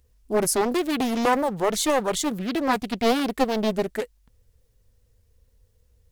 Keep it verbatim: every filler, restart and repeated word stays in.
ஒரு சொந்த வீடு இல்லாம வருஷம் வருஷம் வீடு மாத்திக்கிட்டே இருக்க வேண்டியது இருக்கு.